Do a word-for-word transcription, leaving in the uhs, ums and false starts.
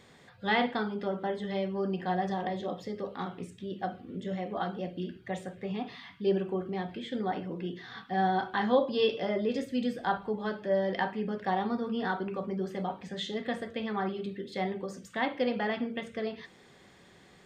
गैर कानूनी तौर पर जो है वो निकाला जा रहा है जॉब से, तो आप इसकी अब जो है वो आगे अपील कर सकते हैं, लेबर कोर्ट में आपकी सुनवाई होगी। आई होप ये लेटेस्ट वीडियोस आपको बहुत आपके लिए बहुत कारआमद होगी। आप इनको अपने दोस्त अहबाब के साथ शेयर कर सकते हैं। हमारे यूट्यूब चैनल को सब्सक्राइब करें, बेल आइकन प्रेस करें।